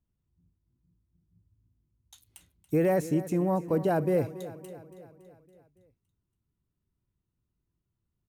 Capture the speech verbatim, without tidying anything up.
Ìrẹsì tí wọ́n kọjá bẹ́ẹ̀.